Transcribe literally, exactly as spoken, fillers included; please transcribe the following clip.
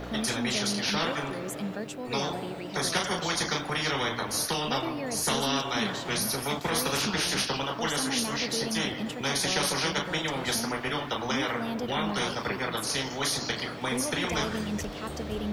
динамический шардинг. Ну, то есть как вы будете конкурировать там с Тоном, Соланой? То есть вы просто даже пишете, что монополия существующих сетей, но их сейчас уже как минимум, если мы берем там Layer один, то, например, там семь-восемь таких мейнстримных